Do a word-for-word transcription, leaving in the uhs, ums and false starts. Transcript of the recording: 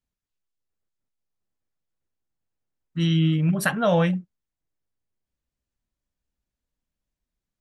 Thì mua sẵn rồi.